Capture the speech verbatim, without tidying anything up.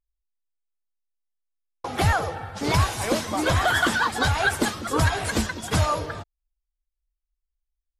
Go! Left, right, right, go!